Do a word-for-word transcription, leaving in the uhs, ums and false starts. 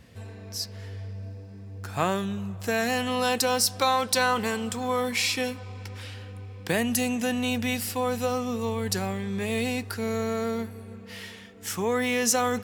Come then, let us bow down and worship, bending the knee before the Lord our Maker, for He is our